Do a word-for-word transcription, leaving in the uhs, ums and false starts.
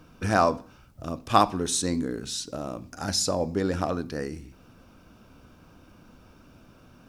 have uh, popular singers. Uh, I saw Billie Holiday.